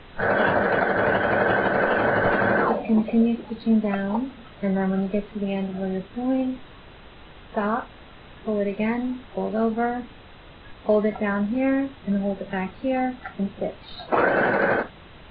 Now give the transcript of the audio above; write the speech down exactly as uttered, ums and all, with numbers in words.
Continue stitching down, and then when you get to the end of where you're pulling, stop, pull it again, fold over, hold it down here, and hold it back here, and stitch.